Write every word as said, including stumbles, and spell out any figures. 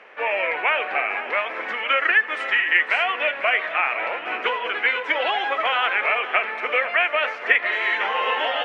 welcome, welcome to de Ribbensteak. Melden bij Karel, door het wild te overvaren. Welcome to the Ribbensteak.